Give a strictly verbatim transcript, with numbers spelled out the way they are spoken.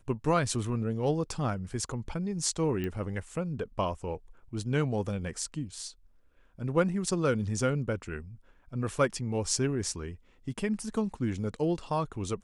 But Bryce was wondering all the time if his companion's story of having a friend at Barthorpe was no more than an excuse. And when he was alone in his own bedroom, and reflecting more seriously, he came to the conclusion that old Harker was up